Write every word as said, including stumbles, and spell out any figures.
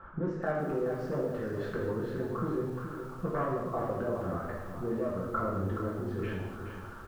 Miss Abigail Sanitary Stores, including around the Papa Del Doc, were never called into requisition.